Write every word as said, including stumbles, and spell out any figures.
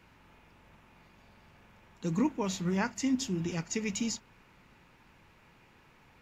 The group was reacting to the activities